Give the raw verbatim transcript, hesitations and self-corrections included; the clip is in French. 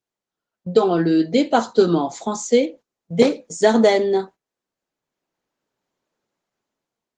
dans le département français des Ardennes?